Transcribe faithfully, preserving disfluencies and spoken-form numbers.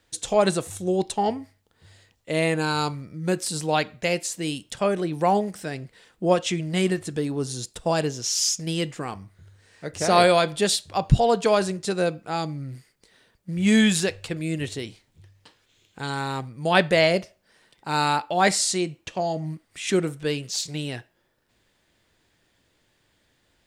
as tight as a floor tom. And um, Mitz is like, that's the totally wrong thing. What you needed to be was as tight as a snare drum. Okay. So I'm just apologising to the um, music community. Um, my bad. Uh, I said tom should have been snare.